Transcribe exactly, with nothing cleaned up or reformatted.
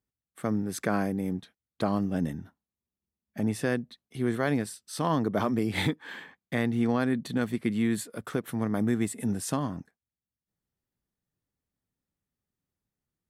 from this guy named Don Lennon. And he said he was writing a song about me and he wanted to know if he could use a clip from one of my movies in the song.